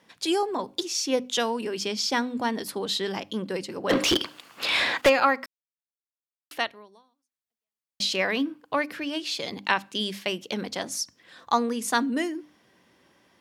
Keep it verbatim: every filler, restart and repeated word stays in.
只有某一些州有一些相关的措施来应对这个问题。There are federal laws sharing or creation of deepfake images. Only some move